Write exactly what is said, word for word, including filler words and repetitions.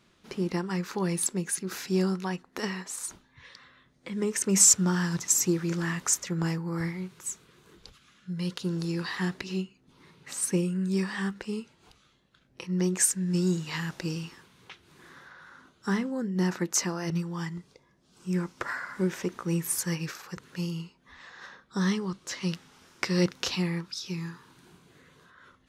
Tita, my voice makes you feel like this. It makes me smile to see you relax through my words. Making you happy, seeing you happy, it makes me happy. I will never tell anyone you're perfectly safe with me. I will take good care of you.